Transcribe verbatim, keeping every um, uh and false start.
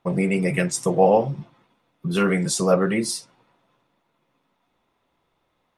while leaning against the wall, observing the celebrities.